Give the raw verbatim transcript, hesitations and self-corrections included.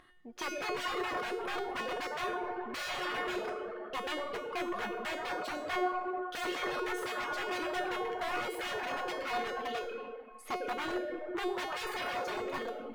ସେତେବେଳେ ମୁଁ